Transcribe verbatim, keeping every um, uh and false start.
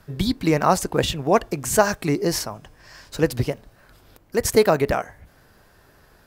deeply and ask the question, what exactly is sound? So let's begin. Let's take our guitar.